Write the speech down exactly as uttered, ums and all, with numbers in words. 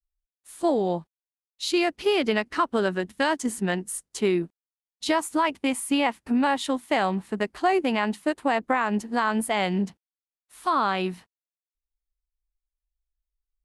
four. She appeared in a couple of advertisements, too. Just like this C F commercial film for the clothing and footwear brand Lands' End. five.